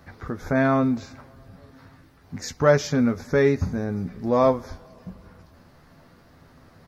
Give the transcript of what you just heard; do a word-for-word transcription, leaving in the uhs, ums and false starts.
profound expression of faith and love